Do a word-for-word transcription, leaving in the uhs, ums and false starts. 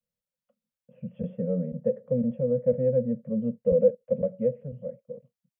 Successivamente cominciò la carriera di produttore per la Geffen Records.